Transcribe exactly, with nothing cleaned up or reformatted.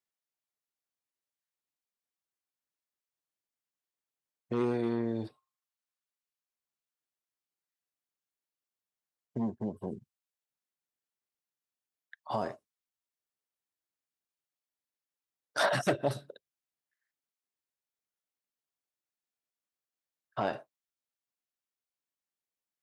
へえ。うんうんうん。はい。はい。